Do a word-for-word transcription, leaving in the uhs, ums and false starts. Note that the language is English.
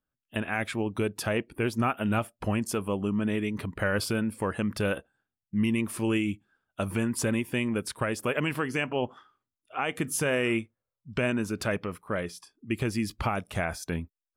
an actual good type. There's not enough points of illuminating comparison for him to meaningfully evince anything that's Christ-like. I mean, for example, I could say Ben is a type of Christ because he's podcasting.